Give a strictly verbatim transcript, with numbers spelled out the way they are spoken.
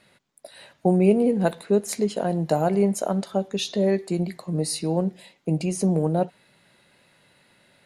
Rumänien hat kürzlich einen Darlehensantrag gestellt, den die Kommission in diesem Monat